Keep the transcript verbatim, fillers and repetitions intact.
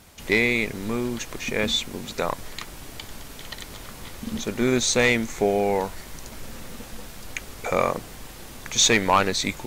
Stay and moves, push S, moves down. So do the same for uh, just say minus equal